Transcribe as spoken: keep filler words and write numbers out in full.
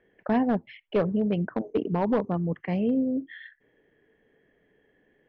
Quá là, kiểu như, mình không bị bó buộc vào một cái